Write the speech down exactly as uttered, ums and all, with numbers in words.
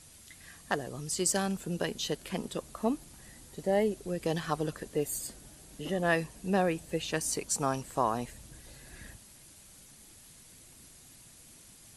Hello, I'm Suzanne from boat shed kent dot com. Today we're going to have a look at this Jeanneau Merry Fisher six nine five.